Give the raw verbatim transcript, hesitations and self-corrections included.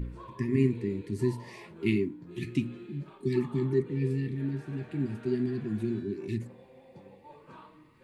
Exactamente. Entonces, eh, ¿a ti cuál, cuál de todas esas ramas es la que más te llama la atención? Eh,